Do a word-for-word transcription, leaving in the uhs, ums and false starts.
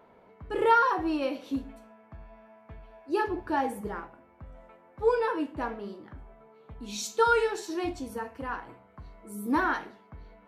Pravi je hit! Jabuka je zdrava, puna vitamina. I što još reći za kraj? Znaj,